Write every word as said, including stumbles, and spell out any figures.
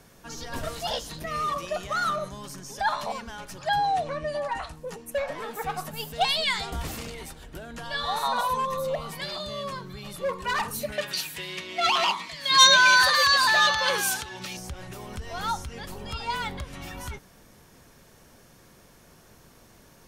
Please, no! The balls! No! No! Running around! We can't! No! No! We're back to the... No! No! Stop us! Well, this is the end!